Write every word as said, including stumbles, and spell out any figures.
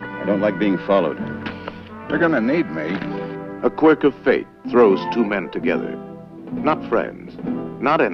I don't like being followed. They're gonna need me. A quirk of fate throws two men together. Not friends, not enemies.